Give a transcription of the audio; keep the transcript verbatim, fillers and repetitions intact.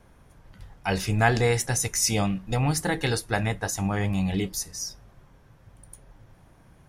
Al final de esta sección demuestra que los planetas se mueven en elipses.